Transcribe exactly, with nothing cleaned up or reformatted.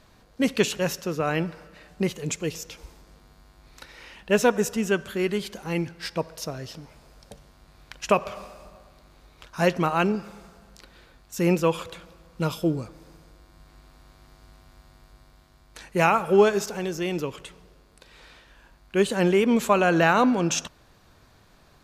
nicht gestresst zu sein, nicht entsprichst. Deshalb ist diese Predigt ein Stoppzeichen. Stopp, halt mal an, Sehnsucht nach Ruhe. Ja, Ruhe ist eine Sehnsucht. Durch ein Leben voller Lärm und Stress